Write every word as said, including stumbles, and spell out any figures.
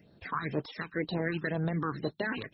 private secretary but a member of the Diet.